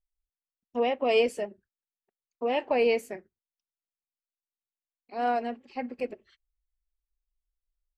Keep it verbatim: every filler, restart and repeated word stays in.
هواية كويسة. هواية كويسة. اه انا بحب كده.